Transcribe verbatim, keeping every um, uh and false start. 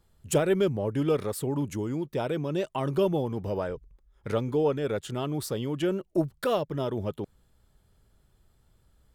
જ્યારે મેં મોડ્યુલર રસોડું જોયું ત્યારે મને અણગમો અનુભવાયો. રંગો અને રચનાનું સંયોજન ઉબકા આપનારું હતું.